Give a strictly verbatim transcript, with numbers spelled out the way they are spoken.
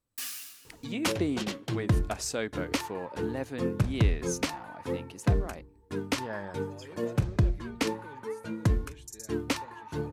You've been with Asobo for eleven years now, I think. Is that right? Yeah, yeah, that's right.